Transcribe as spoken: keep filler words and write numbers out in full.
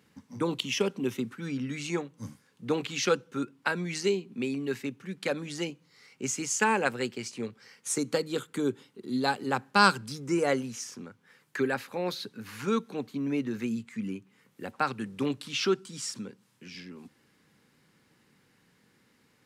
Don Quichotte ne fait plus illusion. Don Quichotte peut amuser, mais il ne fait plus qu'amuser. Et c'est ça la vraie question. C'est-à-dire que la, la part d'idéalisme que la France veut continuer de véhiculer, la part de don quichotisme, je,